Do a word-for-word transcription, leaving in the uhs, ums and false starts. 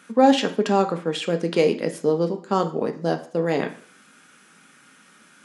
A rush of photographers toward the gate as the little convoy left the ramp.